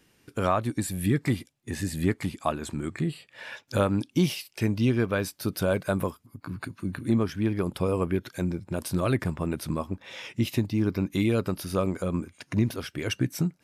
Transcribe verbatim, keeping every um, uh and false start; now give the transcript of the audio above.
Radio ist wirklich, es ist wirklich alles möglich. Ähm, ich tendiere, weil es zurzeit einfach immer schwieriger und teurer wird, eine nationale Kampagne zu machen. Ich tendiere dann eher dann zu sagen, ähm, nimm's auf Speerspitzen.